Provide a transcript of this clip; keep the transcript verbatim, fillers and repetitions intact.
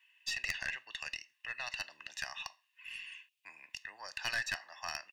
心里还是不托底，不知道他能不能讲好。嗯，如果他来讲的话，